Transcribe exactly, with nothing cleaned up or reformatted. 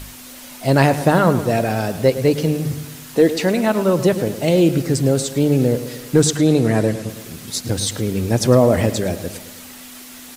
And I have found that uh, they, they can, they're turning out a little different. A, because no screening, no screening rather, no screening, that's where all our heads are at.